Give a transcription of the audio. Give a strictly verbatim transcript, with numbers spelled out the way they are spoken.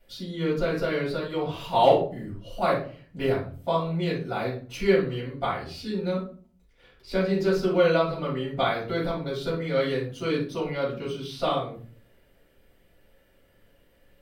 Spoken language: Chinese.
是一而再再而三用好与坏两方面来劝勉百姓呢？相信这是为了让他们明白，对他们的生命而言，最重要的就是上